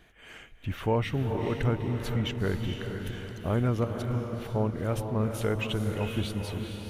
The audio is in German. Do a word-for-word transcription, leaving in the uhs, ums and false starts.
Die Forschung beurteilt ihn zwiespältig. Einerseits konnten Frauen erstmals selbstständig auf Wissen zugreifen.